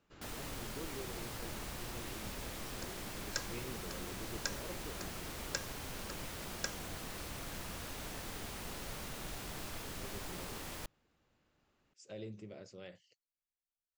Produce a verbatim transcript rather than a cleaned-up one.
اسألي انت بقى سؤال.